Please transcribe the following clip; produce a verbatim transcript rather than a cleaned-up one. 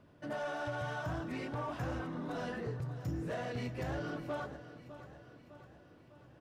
بمحمد ذلك الفضل